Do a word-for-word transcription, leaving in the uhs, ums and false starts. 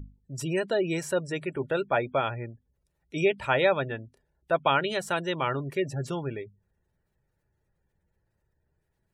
जीअं त इहे सभु जेके टुटल पाइप आहिनि, इहे ठाहिया वञनि त पाणी असांजे माण्हुनि खे झझो मिले।